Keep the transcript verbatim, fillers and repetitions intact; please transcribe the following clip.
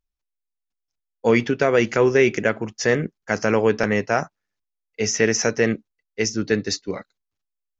Ohituta baikaude irakurtzen, katalogoetan eta, ezer esaten ez duten testuak.